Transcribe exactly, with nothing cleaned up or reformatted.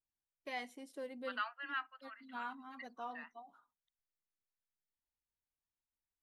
कैसी स्टोरी? बताऊं फिर मैं आपको थोड़ी बिल्कुल। हाँ स्टोरी हाँ, जिसने बताओ पूछा है। बताओ।